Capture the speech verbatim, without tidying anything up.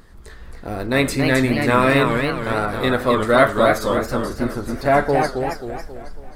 Uh, nineteen ninety-nine uh, N F L Draft class, last time it was defensive tackles.